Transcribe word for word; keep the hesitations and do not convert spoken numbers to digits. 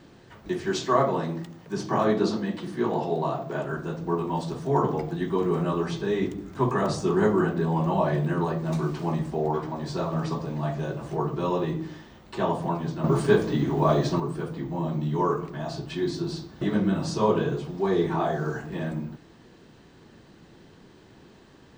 If you're struggling, this probably doesn't make you feel a whole lot better that we're the most affordable, but you go to another state, go across the river into Illinois, and they're like number twenty-four, twenty-seven or something like that in affordability. California's number fifty, Hawaii's number fifty-one, New York, Massachusetts, even Minnesota is way higher in